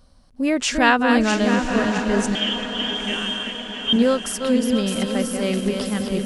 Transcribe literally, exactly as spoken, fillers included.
We are traveling on an important business. You'll excuse me if I say we can't be